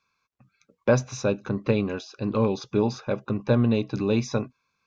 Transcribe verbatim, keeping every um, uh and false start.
Pesticide containers and oil spills have contaminated Laysan.